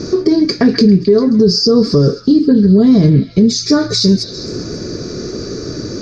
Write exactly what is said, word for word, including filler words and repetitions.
don't think I can build the sofa even when instructions